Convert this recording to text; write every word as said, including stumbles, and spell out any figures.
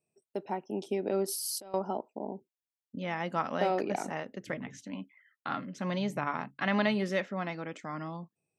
the packing cube. It was so helpful. Yeah, I got like so, yeah. a set. It's right next to me. Um, so I'm gonna use that, and I'm gonna use it for when I go to Toronto